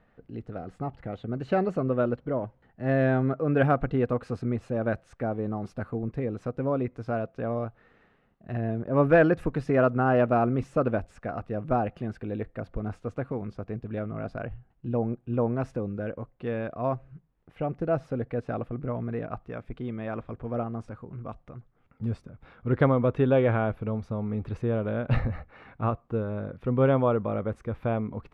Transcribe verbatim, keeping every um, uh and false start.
lite väl snabbt kanske. Men det kändes ändå väldigt bra. Um, under det här partiet också så missade jag vätska vid någon station till. Så att det var lite så här att jag, um, jag var väldigt fokuserad när jag väl missade vätska. Att jag verkligen skulle lyckas på nästa station. Så att det inte blev några så här lång, långa stunder. Och uh, ja, fram till dess så lyckades jag i alla fall bra med det. Att jag fick i mig i alla fall på varannan station vatten. Just det. Och då kan man bara tillägga här för de som är intresserade att eh, från början var det bara vätska fem och